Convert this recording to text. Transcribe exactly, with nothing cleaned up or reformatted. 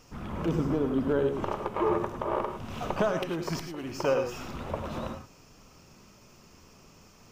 This is going to be great. I'm kind of curious to see what he says.